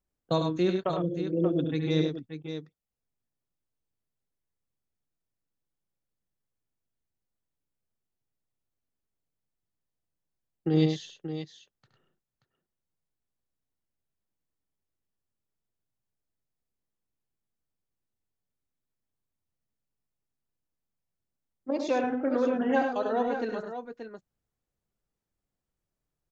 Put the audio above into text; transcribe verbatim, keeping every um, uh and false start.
طب اقرأ وقول بالإجابة. ماشي ماشي. ماشي، يعني ممكن نقول إن هي قربت المسافة.